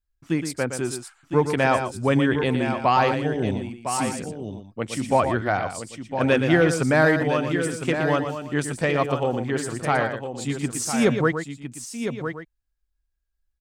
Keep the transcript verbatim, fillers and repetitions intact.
expenses broken out when you're in the buy only season, once you bought your house. And then here's the married one, here's the kid one, here's the paying off the home, and here's the retire. So you could see a break. You could see a break.